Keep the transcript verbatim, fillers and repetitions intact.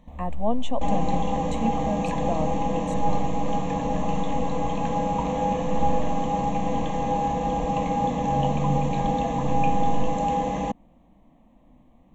Add one chopped onion and two cloves of garlic mixed fine.